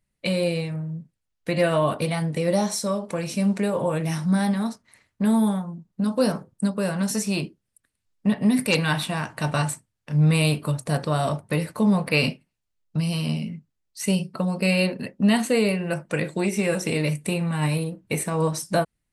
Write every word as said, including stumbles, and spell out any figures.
Eh, pero el antebrazo, por ejemplo, o las manos, no, no puedo, no puedo. No sé si, no, no es que no haya capaz médicos tatuados, pero es como que me, sí, como que nacen los prejuicios y el estigma y esa voz.